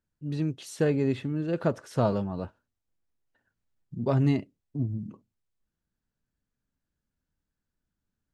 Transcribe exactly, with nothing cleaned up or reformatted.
bizim kişisel gelişimimize katkı sağlamalı. Bu Hani